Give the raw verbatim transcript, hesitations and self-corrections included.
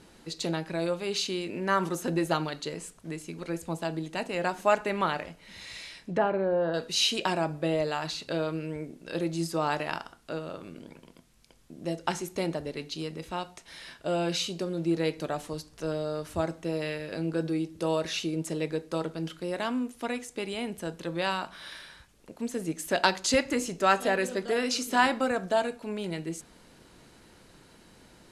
Scena Craiovei și n-am vrut să dezamăgesc. Desigur, responsabilitatea era foarte mare. Dar uh, și Arabela, și, um, regizoarea, um, de, asistenta de regie, de fapt, uh, și domnul director a fost uh, foarte îngăduitor și înțelegător, pentru că eram fără experiență, trebuia, cum să zic, să accepte situația respectivă și să aibă răbdare cu mine.